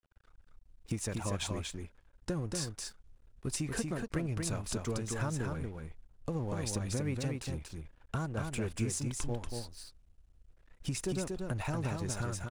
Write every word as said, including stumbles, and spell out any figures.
he said, he harshly. said harshly. Don't. Don't. But he but could he not could bring himself to draw his hand away. away. Otherwise, then very, very gently, gently, and after and a decent, decent pause, pause, he stood, he stood up and held and out his hand. hand.